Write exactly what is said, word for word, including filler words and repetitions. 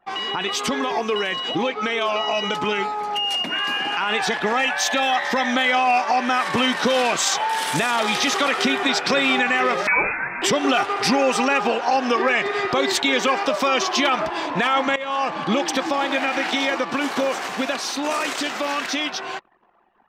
And it's Tumlot on the red, Loic Meillard on the blue. And it's a great start from Meillard on that blue course. Now he's just got to keep this clean and error. Tumlot draws level on the red. Both skiers off the first jump. Now Meillard looks to find another gear. The blue course with a slight advantage.